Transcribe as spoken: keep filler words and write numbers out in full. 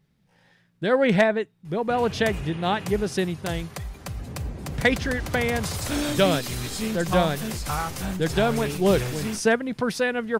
There we have it. Bill Belichick did not give us anything. Patriot fans, done. They're done. They're done with, look, when seventy percent of your